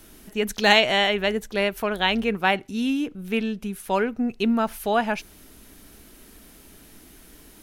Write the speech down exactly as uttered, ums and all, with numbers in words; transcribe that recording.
Jetzt gleich, äh, ich werde jetzt gleich voll reingehen, weil ich will die Folgen immer vorher